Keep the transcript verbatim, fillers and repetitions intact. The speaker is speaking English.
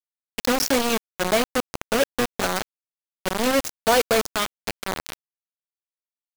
It's also used for making bulletproof glass, the newest lightweight plastic.